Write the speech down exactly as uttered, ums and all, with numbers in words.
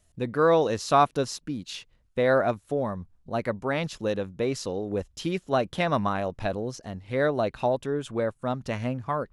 The girl is soft of speech, fair of form, like a branchlet of basil, with teeth like chamomile petals and hair like halters wherefrom to hang heart.